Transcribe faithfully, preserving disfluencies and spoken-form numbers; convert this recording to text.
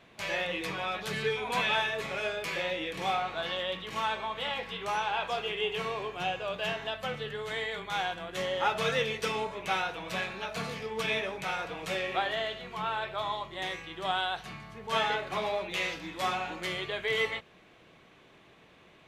Payez-moi, monsieur mon maître, payez-moi. Allez, dis-moi combien que tu dois. Abonner les rideaux, ma dondelle, la force de jouer au madondelle. Abonner les rideaux pour ma dondelle, la force de jouer au madondelle. Allez, dis-moi combien que tu dois. Dis-moi combien tu dois. Vous me devez